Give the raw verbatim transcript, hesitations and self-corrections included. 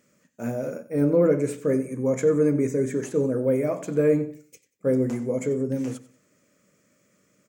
Uh, and Lord, I just pray that you'd watch over them, be with those who are still on their way out today. Pray, Lord, you'd watch over them as